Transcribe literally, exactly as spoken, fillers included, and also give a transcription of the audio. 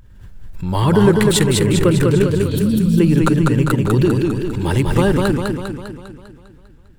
Modular கிச்சனை ready பண்றதுல இருக்குன்னு நினைக்கும் போது மலைப்பா இருக்கு.